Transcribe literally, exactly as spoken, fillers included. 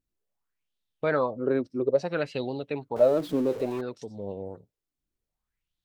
Bueno, re- lo que pasa es que la segunda temporada solo ha tenido como